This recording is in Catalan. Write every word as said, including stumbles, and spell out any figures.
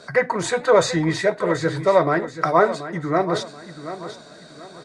Aquest concepte va ser iniciat per l'exèrcit alemany abans i durant la Segona Guerra Mundial.